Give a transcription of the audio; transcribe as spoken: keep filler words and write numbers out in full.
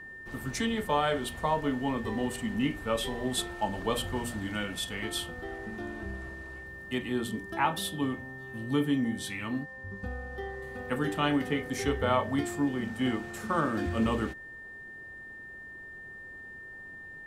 The Virginia five is probably one of the most unique vessels on the west coast of the United States. It is an absolute living museum. Every time we take the ship out, we truly do turn another